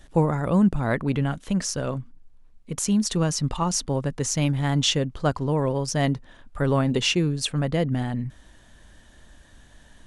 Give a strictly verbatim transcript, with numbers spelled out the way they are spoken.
For our own part, we do not think so. It seems to us impossible that the same hand should pluck laurels and purloin the shoes from a dead man.